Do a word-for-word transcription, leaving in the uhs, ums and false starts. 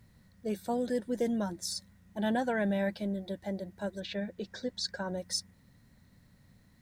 They folded within months, and another American independent publisher, Eclipse Comics.